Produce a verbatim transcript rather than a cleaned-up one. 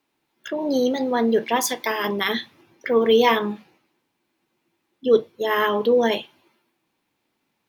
พรุ่งนี้มันวันหยุดราชการนะ รู้ริยัง หยุดยาวด้วย